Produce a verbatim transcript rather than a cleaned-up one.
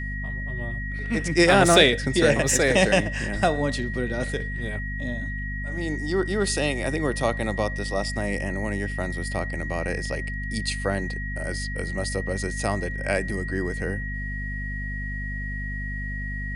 I'm, I'm a, it's, yeah, I'm no, say it. Concerned. Yeah. I'm say it. Yeah. I want you to put it out there. Yeah. Yeah. I mean, you were you were saying, I think we were talking about this last night, and one of your friends was talking about it. It's like each friend, as as messed up as it sounded, I do agree with her.